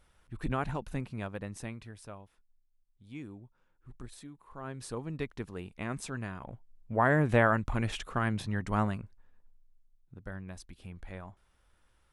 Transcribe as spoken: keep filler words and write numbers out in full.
You could not help thinking of it and saying to yourself, you, who pursue crime so vindictively, answer now. Why are there unpunished crimes in your dwelling? The Baroness became pale.